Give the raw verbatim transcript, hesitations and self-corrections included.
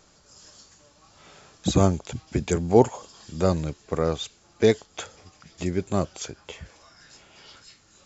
санкт петербург дачный проспект девятнадцать